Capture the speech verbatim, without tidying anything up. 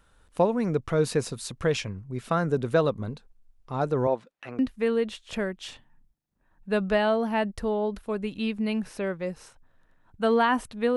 Following the process of suppression, we find the development either of a village church. The bell had tolled for the evening service. The last village